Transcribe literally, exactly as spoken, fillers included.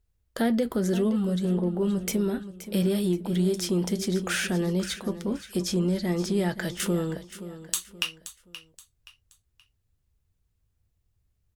Kadi ekozirwe omu muringo gw'omutima eri ahaiguru y'ekintu ekirikushushana n'ekikopo ekiine erangi ya kacungwa.